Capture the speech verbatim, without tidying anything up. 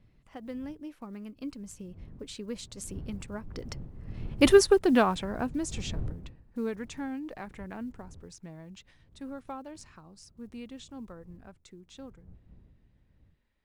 had been lately forming an intimacy which she wished to see interrupted. It was with the daughter of Mister Shepherd, who had returned after an unprosperous marriage to her father's house with the additional burden of two children.